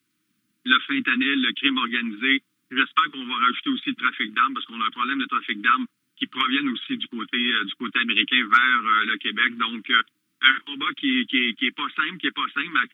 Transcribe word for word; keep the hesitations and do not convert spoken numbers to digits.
le fentanyl, le crime organisé. J'espère qu'on va rajouter aussi le trafic d'armes, parce qu'on a un problème de trafic d'armes qui proviennent aussi du côté euh, du côté américain vers euh, le Québec. Donc, euh, un combat qui est, qui est, qui est pas simple, qui est pas simple,